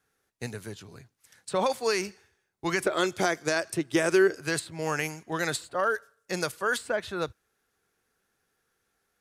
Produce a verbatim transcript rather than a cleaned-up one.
individually. So hopefully we'll get to unpack that together this morning. We're going to start in the first section of the